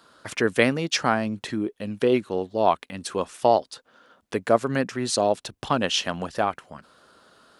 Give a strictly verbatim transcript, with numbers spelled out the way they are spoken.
After vainly trying to inveigle Locke into a fault, the government resolved to punish him without one.